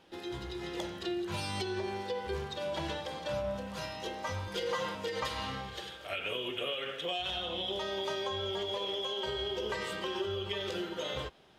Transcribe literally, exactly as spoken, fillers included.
Hello, dark clouds will gather round.